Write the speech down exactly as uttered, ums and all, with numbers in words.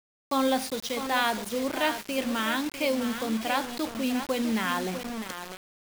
Con la società azzurra firma anche un contratto quinquennale.